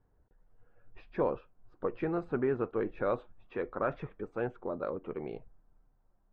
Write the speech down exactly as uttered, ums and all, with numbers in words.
Що ж, спочине собі за той час, ще кращих пісень складе у тюрмі.